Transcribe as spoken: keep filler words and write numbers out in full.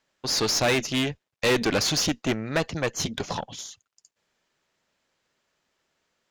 Society est de la Société mathématique de France.